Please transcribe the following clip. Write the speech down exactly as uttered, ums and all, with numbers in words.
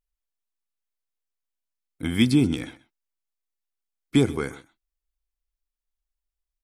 Введение. Первое.